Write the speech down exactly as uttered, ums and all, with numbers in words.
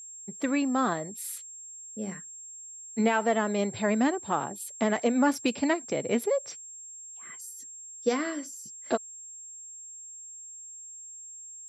three months. Yeah. Now that I'm in perimenopause, and it must be connected, is it? Yes. Yes.